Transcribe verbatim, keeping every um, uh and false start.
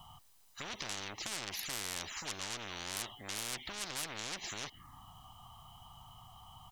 汝等尽是富楼尼弥多罗尼子。